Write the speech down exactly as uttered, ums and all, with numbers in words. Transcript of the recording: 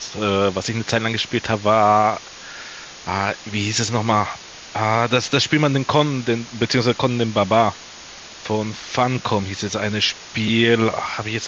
äh, was ich eine Zeit lang gespielt habe, war, ah, wie hieß es nochmal? Ah, das, das spielt man den Con, den, beziehungsweise Con den Barbar. Von Funcom hieß jetzt ein Spiel, habe ich jetzt